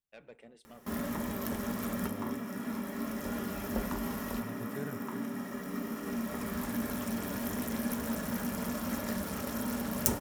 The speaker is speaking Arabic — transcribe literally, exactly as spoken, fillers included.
لعبة كان اسمها فاكرها.